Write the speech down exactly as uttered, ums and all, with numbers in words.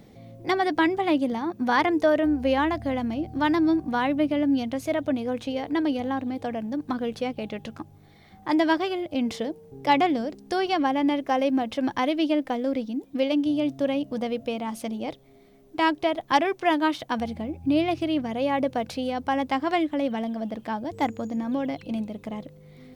நமது பண்பலையில் வாரந்தோறும் வியாழக்கிழமை வனமும் வாழ்விகளும் என்ற சிறப்பு நிகழ்ச்சியை நம்ம எல்லாருமே தொடர்ந்து மகிழ்ச்சியாக கேட்டுட்ருக்கோம். அந்த வகையில் இன்று கடலூர் தூய வளனர் கலை மற்றும் அறிவியல் கல்லூரியின் விலங்கியல் துறை உதவி பேராசிரியர் டாக்டர் அருள் பிரகாஷ் அவர்கள் நீலகிரி வரையாடு பற்றிய பல தகவல்களை வழங்குவதற்காக தற்போது நம்மோடு இணைந்திருக்கிறார்.